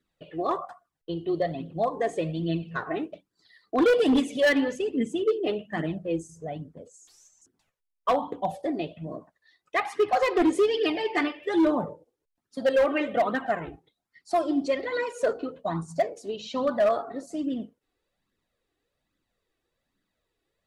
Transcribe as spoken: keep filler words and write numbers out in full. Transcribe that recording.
network, into the network, the sending end current. Only thing is here, you see, receiving end current is like this, out of the network. That's because at the receiving end, I connect the load. So the load will draw the current. So in generalized circuit constants, we show the receiving